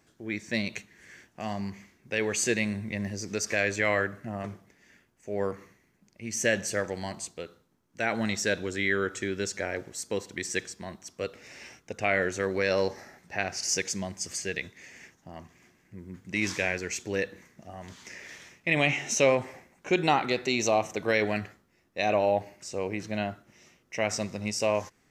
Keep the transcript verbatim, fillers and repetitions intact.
we think. Um, they were sitting in his this guy's yard um, for, he said several months, but that one he said was a year or two. This guy was supposed to be six months, but the tires are well past six months of sitting. Um, these guys are split. Um, anyway, so could not get these off the gray one at all. So he's going to try something he saw